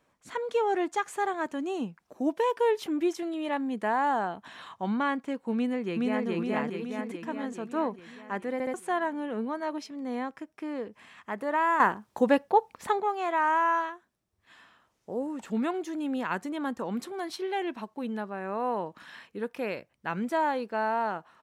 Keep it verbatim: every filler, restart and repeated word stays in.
삼 개월을 짝사랑하더니 고백을 준비 중이랍니다. 엄마한테 고민을 얘기하는 우리 아들이 기특하면서도 아들의 첫사랑을 응원하고 싶네요. 크크. 아들아, 고백 꼭 성공해라. 어우, 조명주님이 아드님한테 엄청난 신뢰를 받고 있나 봐요. 이렇게 남자아이가